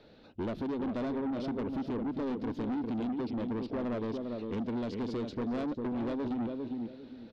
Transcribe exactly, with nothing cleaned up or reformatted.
La feria contará con una superficie bruta de trece mil quinientos metros cuadrados, entre las que se expondrán unidades limitadas.